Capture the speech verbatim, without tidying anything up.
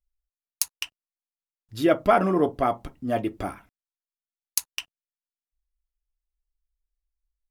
Ji apar noloro pap nyadipar.